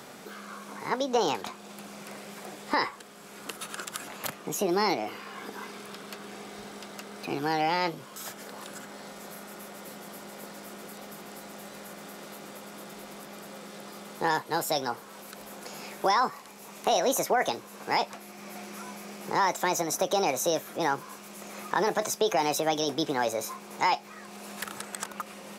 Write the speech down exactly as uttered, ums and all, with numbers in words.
I'll be damned. Huh. Let's see the monitor. Turn the monitor on. Oh, no signal. Well, hey, at least it's working, right? I'll have to find something to stick in there to see if, you know... I'm going to put the speaker on there, see if I get any beepy noises. Alright.